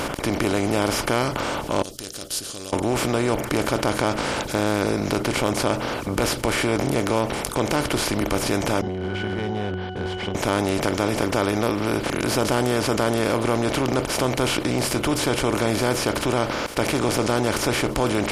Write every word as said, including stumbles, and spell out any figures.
w tym pielęgniarska, opieka psychologów, no i opieka taka e, dotycząca bezpośredniego kontaktu z tymi pacjentami, wyżywienie, sprzątanie i tak dalej, i tak dalej. No, zadanie, zadanie ogromnie trudne, stąd też instytucja czy organizacja, która takiego zadania chce się podjąć,